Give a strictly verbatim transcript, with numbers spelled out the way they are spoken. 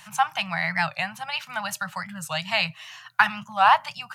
something where I wrote, and somebody from the Whisper Forge was like, hey, I'm glad that you